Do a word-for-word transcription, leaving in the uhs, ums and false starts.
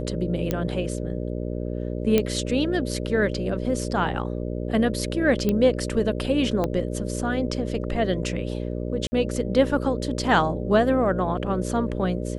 to be made on Haseman. The extreme obscurity of his style, an obscurity mixed with occasional bits of scientific pedantry, which makes it difficult to tell whether or not on some points